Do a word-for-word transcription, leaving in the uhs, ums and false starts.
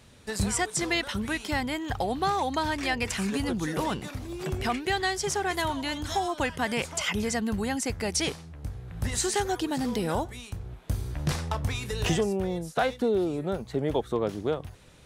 이삿짐을 방불케 하는 어마어마한 양의 장비는 물론 변변한 시설 하나 없는 허허 벌판에 자리를 잡는 모양새까지 수상하기만 한데요. 기존 사이트는 재미가 없어가지고요.